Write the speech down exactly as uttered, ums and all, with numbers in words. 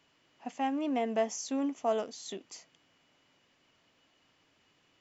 her family members soon followed suit